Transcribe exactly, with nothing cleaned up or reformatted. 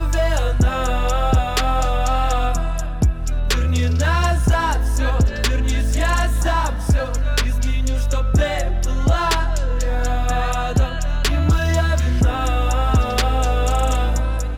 она. Верни назад все, вернись, я сам все изменю, чтоб ты была рядом. Не моя вина.